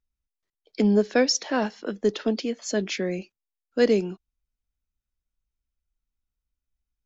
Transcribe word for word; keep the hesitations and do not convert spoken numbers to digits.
In the first half of the twentieth century, pudding